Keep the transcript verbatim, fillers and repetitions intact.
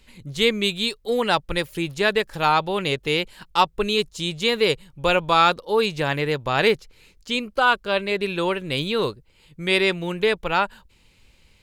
जे मिगी हून अपने फ्रिज्जै दे खराब होने ते अपनियें चीजें दे बर्बाद होई जाने दे बारे च चिंता करने दी लोड़ नेईं होग, मेरे मूंढें परा